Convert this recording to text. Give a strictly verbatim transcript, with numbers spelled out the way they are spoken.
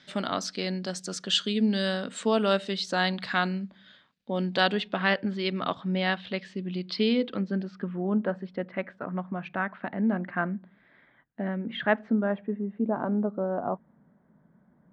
davon ausgehen, dass das Geschriebene vorläufig sein kann und dadurch behalten sie eben auch mehr Flexibilität und sind es gewohnt, dass sich der Text auch nochmal stark verändern kann. Ähm, ich schreibe zum Beispiel wie viele andere auch